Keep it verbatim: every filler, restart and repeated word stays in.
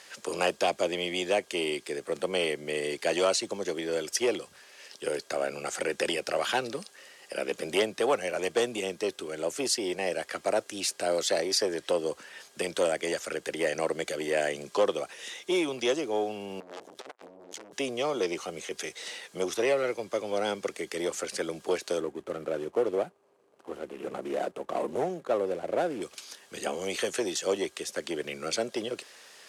fue una etapa de mi vida que, que de pronto me, me cayó así como llovido del cielo. Yo estaba en una ferretería trabajando, era dependiente, bueno, era dependiente, estuve en la oficina, era escaparatista, o sea, hice de todo dentro de aquella ferretería enorme que había en Córdoba. Y un día llegó un tiño, le dijo a mi jefe, me gustaría hablar con Paco Morán porque quería ofrecerle un puesto de locutor en Radio Córdoba, cosa que yo no había tocado nunca, lo de la radio. Me llamó mi jefe y dice, oye, que está aquí Benigno Santiño,